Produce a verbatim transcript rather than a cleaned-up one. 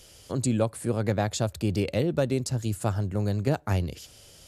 und die Lokführergewerkschaft G D L bei den Tarifverhandlungen geeinigt.